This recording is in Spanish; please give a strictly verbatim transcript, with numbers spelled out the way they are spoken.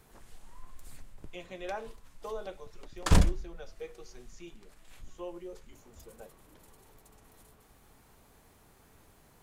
En general, toda la construcción luce un aspecto sencillo, sobrio y funcional.